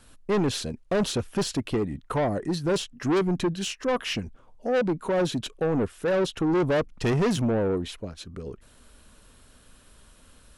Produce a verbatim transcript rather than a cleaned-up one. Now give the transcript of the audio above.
innocent, unsophisticated car is thus driven to destruction, all because its owner fails to live up to his moral responsibility.